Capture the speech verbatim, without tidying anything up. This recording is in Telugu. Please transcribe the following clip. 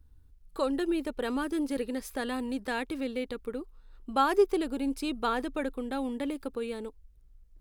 కొండమీద ప్రమాదం జరిగిన స్థలాన్ని దాటి వెళ్ళేటప్పుడు బాధితుల గురించి బాధపడకుండా ఉండలేకపోయాను.